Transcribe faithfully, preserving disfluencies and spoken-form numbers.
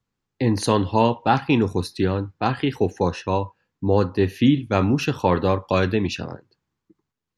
انسانها، برخی نخستیان، برخی خفاشها، ماده فیل و موش خاردار قاعده میشوند.